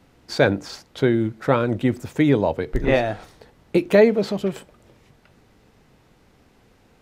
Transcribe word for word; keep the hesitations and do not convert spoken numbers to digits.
sense to try and give the feel of it, because yeah. it gave a sort of